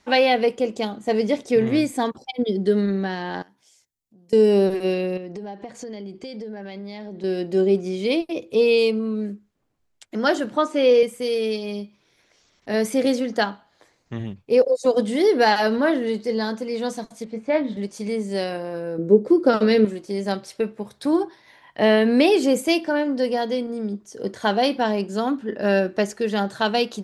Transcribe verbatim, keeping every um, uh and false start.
Travailler avec quelqu'un. Ça veut dire que lui, il Mmh. s'imprègne de ma de de ma personnalité, de ma manière de de rédiger et mmh et moi, je prends ses ses, heu, ses résultats Mmh mh. et aujourd'hui, bah, moi, je l'intelligence artificielle, je l'utilise, heu, beaucoup quand même. Je l'utilise un petit peu pour tout, heu, mais j'essaie quand même de garder une limite. Au travail, par exemple, heu, parce que j'ai un travail qui